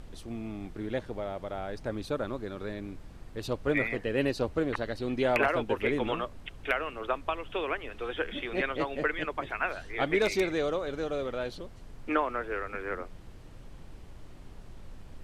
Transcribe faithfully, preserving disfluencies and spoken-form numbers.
es un privilegio para, para esta emisora, ¿no? Que nos den esos premios, eh, que te den esos premios, o sea, que ha sido un día claro, bastante porque feliz, como ¿no? No, claro, nos dan palos todo el año, entonces si un día nos dan un premio no pasa nada. Admiro si es de oro, ¿es de oro de verdad eso? No, no es de oro, no es de oro.